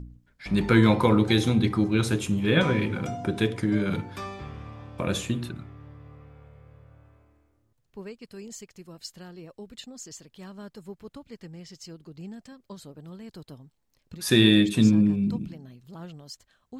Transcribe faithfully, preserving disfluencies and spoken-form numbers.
Je n'ai pas eu encore l'occasion de découvrir cet univers et euh, peut-être que euh, par la suite. Повеќето инсекти во Австралија обично се среќаваат во потоплите месеци од годината, особено летото. C'est une,